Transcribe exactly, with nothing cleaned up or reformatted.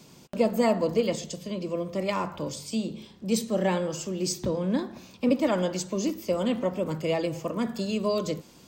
Il gazebo delle associazioni di volontariato si disporranno sull'E-Stone e metteranno a disposizione il proprio materiale informativo,